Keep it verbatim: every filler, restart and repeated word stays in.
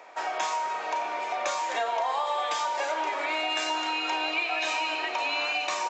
No autumn breeze